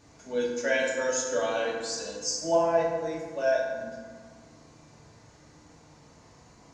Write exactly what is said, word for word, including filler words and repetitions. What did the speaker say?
with transverse stripes and slightly flattened